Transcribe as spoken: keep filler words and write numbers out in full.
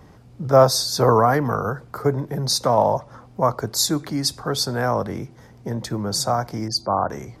Thus Zoraimer couldn't install Wakatsuki's personality into Masaki's body.